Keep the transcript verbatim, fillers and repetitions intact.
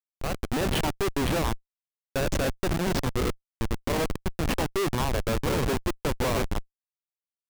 Mais elle chantait déjà. Ça, ça a tellement